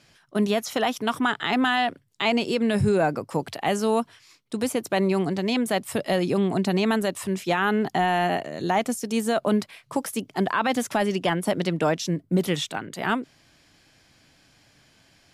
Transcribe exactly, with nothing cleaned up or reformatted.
Und jetzt vielleicht noch mal einmal eine Ebene höher geguckt. Also du bist jetzt bei den jungen Unternehmen seit äh, jungen Unternehmern seit fünf Jahren, äh, leitest du diese und guckst die und arbeitest quasi die ganze Zeit mit dem deutschen Mittelstand, ja?